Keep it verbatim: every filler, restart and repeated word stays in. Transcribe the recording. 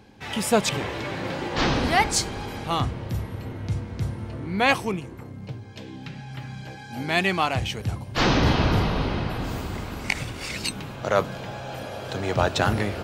कि सच के? नीरज? हाँ, मैं खूनी हूं। मैंने मारा है श्वेता को। और अब तुम ये बात जान गई हो?